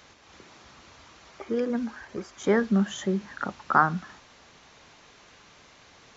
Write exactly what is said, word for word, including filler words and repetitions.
фильм исчезнувший капкан.